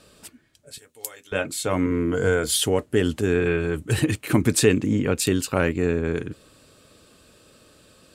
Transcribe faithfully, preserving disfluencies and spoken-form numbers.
Altså, jeg bor i et land som øh, sortbælte øh, kompetent i at tiltrække øh,